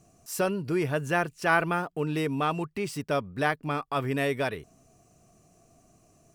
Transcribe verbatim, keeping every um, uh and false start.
सन् दुई हजार चारमा उनले मामुट्टीसित ब्ल्याकमा अभिनय गरे।